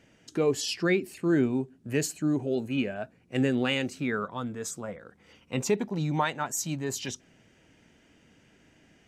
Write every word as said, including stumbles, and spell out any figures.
go straight through this through hole via and then land here on this layer. And typically you might not see this just